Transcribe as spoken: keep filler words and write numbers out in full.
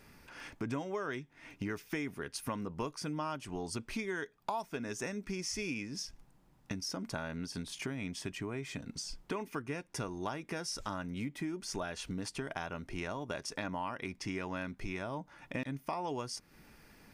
But don't worry, your favorites from the books and modules appear often as N P Cs, and sometimes in strange situations. Don't forget to like us on YouTube slash Mister Atom P L, that's M R A T O M P L, and follow us